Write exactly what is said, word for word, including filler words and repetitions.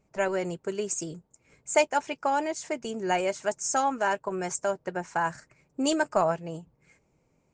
troue in die polisie. Suid-Afrikaners verdien leiers wat saamwerk om misdaad te beveg, nie mekaar nie.